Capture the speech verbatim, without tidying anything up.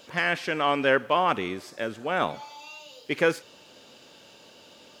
passion on their bodies as well. Because